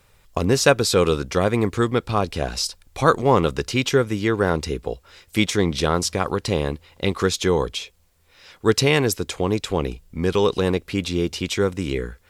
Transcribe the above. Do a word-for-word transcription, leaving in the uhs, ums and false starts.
On this episode of the Driving Improvement Podcast, part one of the Teacher of the Year Roundtable, featuring John Scott Rattan and Chris George. Rattan is the twenty twenty Middle Atlantic P G A Teacher of the Year,